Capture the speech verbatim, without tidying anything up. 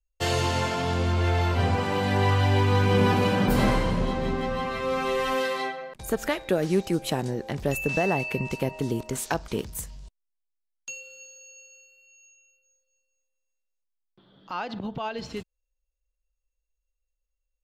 Subscribe to our YouTube channel and press the bell icon to get the latest updates. आज भोपाल स्थित